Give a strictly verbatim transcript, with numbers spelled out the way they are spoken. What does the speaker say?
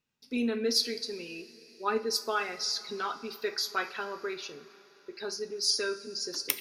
It's been a mystery to me why this bias cannot be fixed by calibration, because it is so consistent.